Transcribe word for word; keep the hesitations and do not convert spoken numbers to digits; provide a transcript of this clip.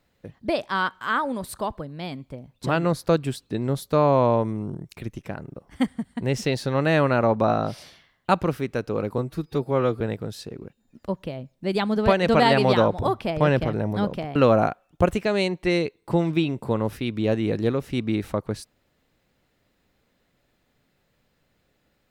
Beh, ha, ha uno scopo in mente. Cioè... Ma non sto, giust- non sto mh, criticando. Nel senso, non è una roba approfittatore con tutto quello che ne consegue. Ok, vediamo dove, Poi ne dove parliamo arriviamo. dopo. Okay, Poi okay, ne parliamo okay. dopo. Allora, praticamente convincono Phoebe a dirglielo. Phoebe fa questo.